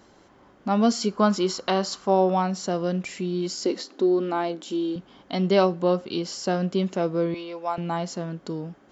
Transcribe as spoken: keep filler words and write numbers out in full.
Number sequence IS S four one seven three six two nine G and Date of birth IS seventeen February one nine seven two